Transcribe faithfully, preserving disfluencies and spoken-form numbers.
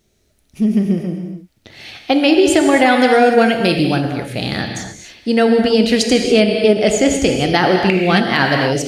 And maybe somewhere down the road, one maybe one of your fans, you know, will be interested in, in assisting, and that would be one avenue.